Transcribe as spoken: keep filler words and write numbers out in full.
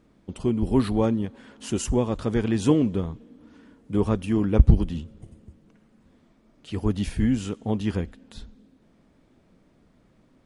d'entre eux nous rejoignent ce soir à travers les ondes de Radio Lapourdie, qui rediffuse en direct.